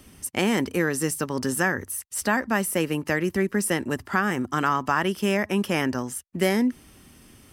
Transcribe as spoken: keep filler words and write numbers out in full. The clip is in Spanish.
and irresistible desserts. Start by saving thirty-three percent with Prime on all body care and candles. Then